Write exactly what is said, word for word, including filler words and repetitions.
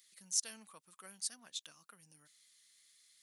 and stonecrop have grown so much darker in the road.